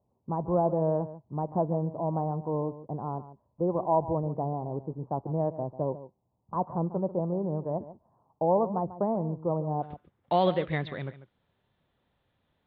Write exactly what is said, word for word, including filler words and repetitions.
My brother, my cousins, all my uncles and aunts, they were all born in Guyana, which is in South America. So I come from a family of immigrants. All of my friends growing up, all of their parents were immigrants.